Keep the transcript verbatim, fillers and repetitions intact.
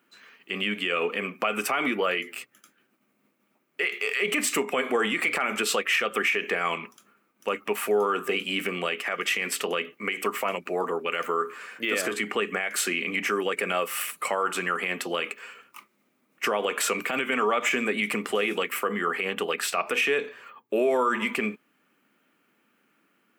in Yu-Gi-Oh! And by the time you like, it, it gets to a point where you can kind of just like shut their shit down, like before they even like have a chance to like make their final board or whatever. Yeah. Just because you played Maxi and you drew like enough cards in your hand to like draw like some kind of interruption that you can play like from your hand to like stop the shit, or you can